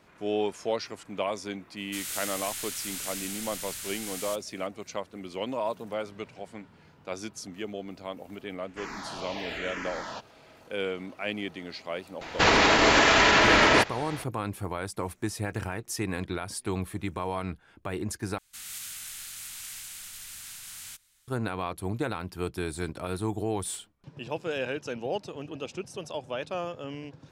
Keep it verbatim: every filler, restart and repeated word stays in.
wo Vorschriften da sind, die keiner nachvollziehen kann, die niemand was bringen. Und da ist die Landwirtschaft in besonderer Art und Weise betroffen. Da sitzen wir momentan auch mit den Landwirten zusammen und werden da auch ähm, einige Dinge streichen. Auch bei uns. Der Bauernverband verweist auf bisher dreizehn Entlastungen für die Bauern bei insgesamt. Die Erwartungen der Landwirte sind also groß. Ich hoffe, er hält sein Wort und unterstützt uns auch weiter.